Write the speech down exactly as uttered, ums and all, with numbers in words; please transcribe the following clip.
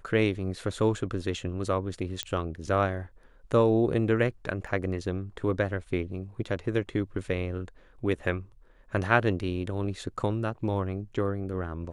cravings for social position was obviously his strong desire, though in direct antagonism to a better feeling which had hitherto prevailed with him, and had indeed only succumbed that morning during the ramble.